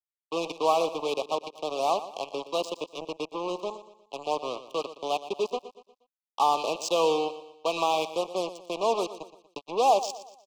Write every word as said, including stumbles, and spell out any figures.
willing to go out of the way to help each other out, and there's less of an individualism and more of a sort of collectivism. Um, and so when my grandparents came over to the U S,